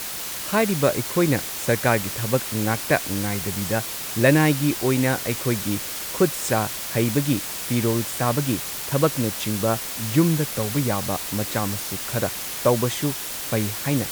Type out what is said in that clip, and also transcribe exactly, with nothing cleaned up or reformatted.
ꯍꯥꯏꯔꯤꯕ ꯑꯩꯈꯣꯏꯅ ꯁꯔꯀꯥꯔꯒꯤ ꯊꯕꯛ ꯉꯥꯛꯇ ꯉꯥꯏꯗꯕꯤꯗ ꯂꯅꯥꯏꯒꯤ ꯑꯣꯏꯅ ꯑꯩꯈꯣꯏꯒꯤ ꯈꯨꯠ ꯁꯥ ꯍꯩꯕꯒꯤ ꯐꯤꯔꯣꯜ ꯁꯥꯕꯒꯤ ꯊꯕꯛꯅꯆꯤꯡꯕ ꯌꯨꯝꯗ ꯇꯧꯕ ꯌꯥꯕ ꯃꯆꯥ ꯃꯁꯨ ꯈꯔ ꯇꯧꯕꯁꯨ ꯐꯩ ꯍꯥꯏꯅ